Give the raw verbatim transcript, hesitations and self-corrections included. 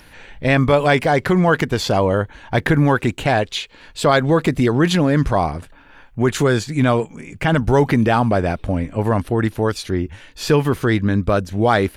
And but like I couldn't work at the Cellar, I couldn't work at Catch, so I'd work at the original Improv, which was, you know, kind of broken down by that point over on forty-fourth Street. Silver Friedman, Bud's wife,